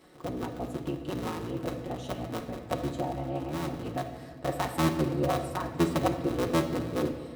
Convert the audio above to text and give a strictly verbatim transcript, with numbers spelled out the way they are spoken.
Kolkata city के मामले पर शहरों पर कभी जा रहे हैं मोदी का प्रशासन के लिए और साथ ही शहर के लोगों के लिए